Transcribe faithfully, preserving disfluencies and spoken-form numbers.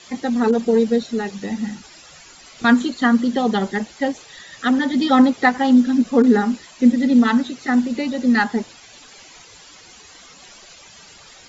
একটা ভালো পরিবেশ লাগবে। হ্যাঁ, মানসিক শান্তিটাও দরকার। বিকজ আমরা যদি অনেক টাকা ইনকাম করলাম কিন্তু যদি মানসিক শান্তিটাই যদি না থাকে